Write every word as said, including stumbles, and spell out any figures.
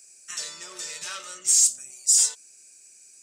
I know that I'm in space.